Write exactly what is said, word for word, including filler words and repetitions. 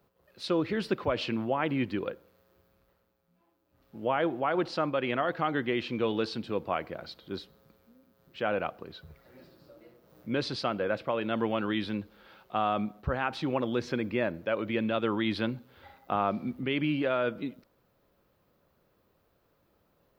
So here's the question, why do you do it? Why why would somebody in our congregation go listen to a podcast? Just shout it out, please. Miss a Sunday. Miss a Sunday. That's probably number one reason. Um, perhaps you want to listen again. That would be another reason. Um, maybe uh,